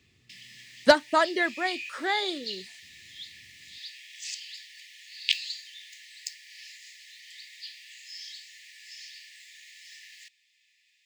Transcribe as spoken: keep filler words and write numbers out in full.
The Thunderbreak Crave!